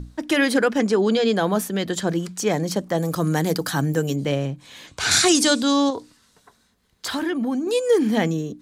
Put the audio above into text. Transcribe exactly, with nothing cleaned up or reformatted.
학교를 졸업한 지 오 년이 넘었음에도 저를 잊지 않으셨다는 것만 해도 감동인데 다 잊어도 저를 못 잊는다니